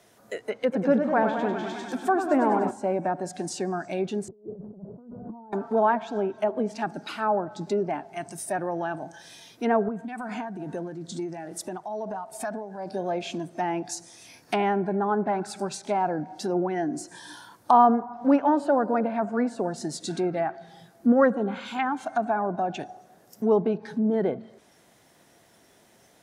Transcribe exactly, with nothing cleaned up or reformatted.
It's a good question. The first thing I want to say about this consumer agency, we'll actually at least have the power to do that at the federal level. You know, we've never had the ability to do that. It's been all about federal regulation of banks, and the non-banks were scattered to the winds. Um, we also are going to have resources to do that. More than half of our budget will be committed